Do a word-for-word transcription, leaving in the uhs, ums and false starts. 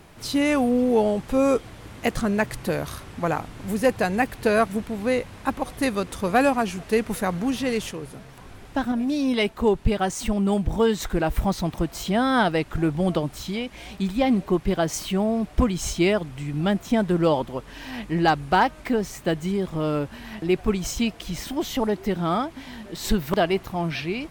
où on peut être un acteur. Voilà, vous êtes un acteur, vous pouvez apporter votre valeur ajoutée pour faire bouger les choses. Parmi les coopérations nombreuses que la France entretient avec le monde entier, il y a une coopération policière du maintien de l'ordre. La B A C, c'est-à-dire euh, les policiers qui sont sur le terrain, se vendent à l'étranger